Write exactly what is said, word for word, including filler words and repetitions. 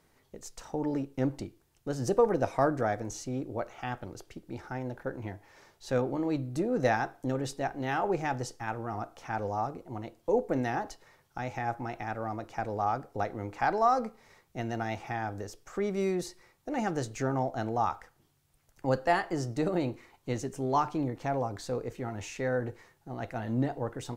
It's totally empty. Let's zip over to the hard drive and see what happened. Let's peek behind the curtain here. So when we do that, notice that now we have this Adorama catalog. And when I open that, I have my Adorama catalog, Lightroom catalog, and then I have this previews, then I have this journal and lock. What that is doing is it's locking your catalog. So if you're on a shared, like on a network or something,